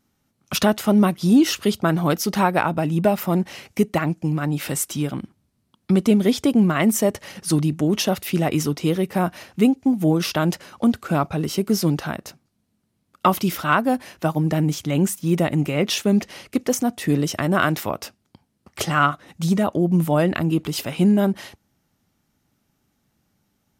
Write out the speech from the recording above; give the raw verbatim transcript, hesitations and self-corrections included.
Statt von Magie spricht man heutzutage aber lieber von Gedanken manifestieren. Mit dem richtigen Mindset, so die Botschaft vieler Esoteriker, winken Wohlstand und körperliche Gesundheit. Auf die Frage, warum dann nicht längst jeder in Geld schwimmt, gibt es natürlich eine Antwort. Klar, die da oben wollen angeblich verhindern,